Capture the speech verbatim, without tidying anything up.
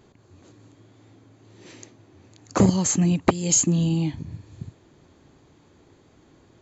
классные песни